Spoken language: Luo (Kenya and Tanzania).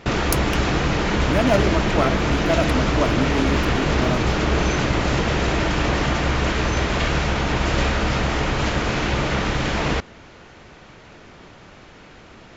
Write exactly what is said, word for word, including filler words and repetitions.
Nyanya ariyo makwar gi karat makwar mipimo gi marachar.